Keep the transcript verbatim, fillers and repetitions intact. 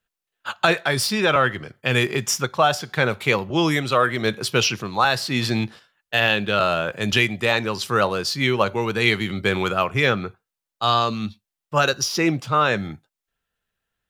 I, I see that argument, and it, it's the classic kind of Caleb Williams argument, especially from last season, and uh, and Jaden Daniels for L S U. Like, where would they have even been without him? Um, but at the same time,